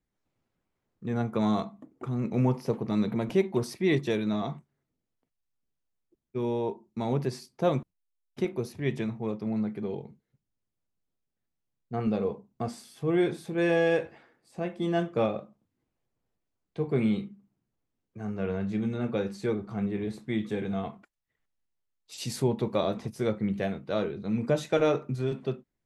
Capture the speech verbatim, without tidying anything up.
で、なんかまあ、かん思ってたことなんだけど、まあ、結構スピリチュアルな、と、まあ、私、多分結構スピリチュアルの方だと思うんだけど、なんだろう。まあ、それ、それ、最近なんか、特に、なんだろうな、自分の中で強く感じるスピリチュアルな思想とか哲学みたいなのってある？昔からずっと